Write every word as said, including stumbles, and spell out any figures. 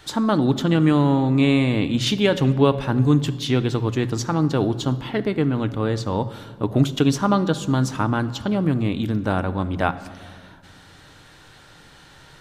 삼만 오천여 명의 이 시리아 정부와 반군축 지역에서 거주했던 사망자 오천팔백여 명을 더해서 공식적인 사망자 수만 사만 천여 명에 이른다라고 합니다.